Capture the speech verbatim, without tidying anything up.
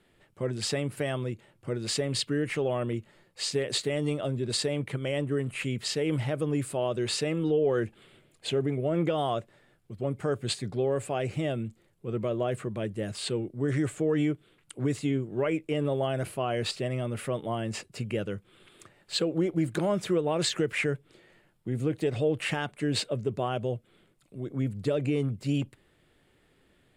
part of the same family, part of the same spiritual army, st- standing under the same commander-in-chief, same heavenly Father, same Lord, serving one God with one purpose, to glorify him, whether by life or by death. So we're here for you, with you, right in the line of fire, standing on the front lines together. So we, we've gone through a lot of scripture. We've looked at whole chapters of the Bible. We, we've dug in deep.